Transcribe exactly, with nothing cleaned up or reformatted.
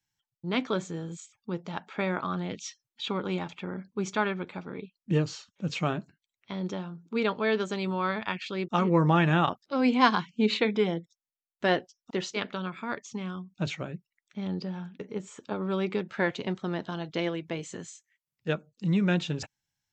necklaces with that prayer on it shortly after we started recovery. Yes, that's right. And um, we don't wear those anymore, actually. I wore mine out. Oh, yeah, you sure did. But they're stamped on our hearts now. That's right. And uh, it's a really good prayer to implement on a daily basis. Yep. And you mentioned